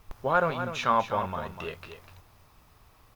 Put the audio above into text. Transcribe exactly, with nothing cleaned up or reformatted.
Why don't you chomp on my dick?